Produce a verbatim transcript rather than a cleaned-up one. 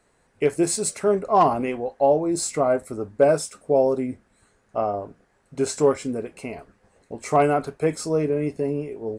If this is turned on, it will always strive for the best quality uh, distortion that it can. It will try not to pixelate anything. It will